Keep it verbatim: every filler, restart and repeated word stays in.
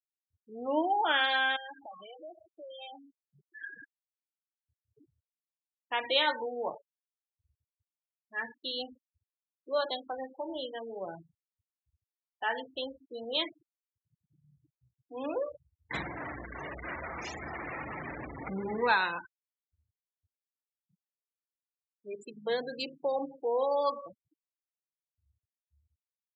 Lua. Cadê você? Cadê a lua? Aqui. Lua, tem que fazer comida, Lua. Dá licencinha. Hum? Lua. Esse bando de pomposo.